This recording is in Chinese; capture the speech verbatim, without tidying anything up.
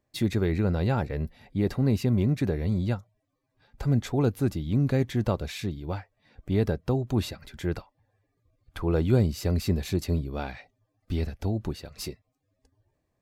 去这位热那亚人也同那些明智的人一样，他们除了自己应该知道的事以外，别的都不想去知道，除了愿意相信的事情以外，别的都不相信。